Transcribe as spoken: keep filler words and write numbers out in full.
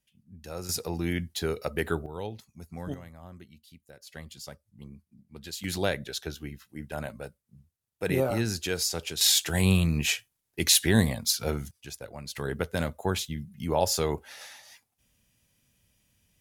does allude to a bigger world with more going on, but you keep that strange. It's like, I mean, we'll just use Leg just because we've we've done it, but but yeah. it is just such a strange experience of just that one story. But then, of course, you you also